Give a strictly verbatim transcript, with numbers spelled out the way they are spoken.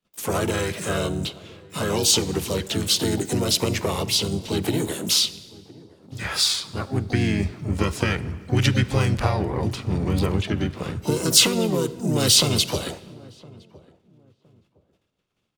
Friday, and I also would have liked to have stayed in my SpongeBob's and played video games. Yes, that would be the thing. Would you be playing Palworld? Is that what you'd be playing? Well, it's certainly what my son is playing.